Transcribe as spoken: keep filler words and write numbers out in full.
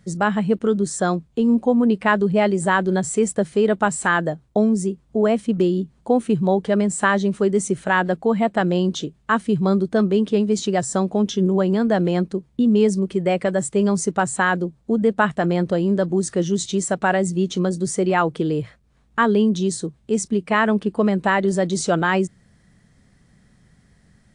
barra reprodução, em um comunicado realizado na sexta-feira passada, onze, o F B I confirmou que a mensagem foi decifrada corretamente, afirmando também que a investigação continua em andamento, e mesmo que décadas tenham se passado, o departamento ainda busca justiça para as vítimas do serial killer. Além disso, explicaram que comentários adicionais